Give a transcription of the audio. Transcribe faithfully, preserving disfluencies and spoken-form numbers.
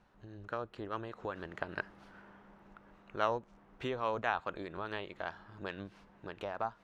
อืมก็คิดว่าไม่ควรเหมือนกันนะแล้วพี่เขาด่าคนอื่นว่าไงอีกอะเหมือนเหมือนแกปะ